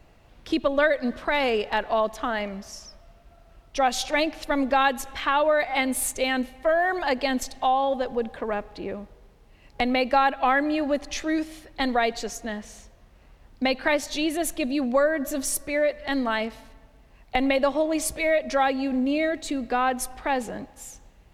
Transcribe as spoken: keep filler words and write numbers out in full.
Keep alert and pray at all times. Draw strength from God's power and stand firm against all that would corrupt you. And may God arm you with truth and righteousness. May Christ Jesus give you words of spirit and life. And may the Holy Spirit draw you near to God's presence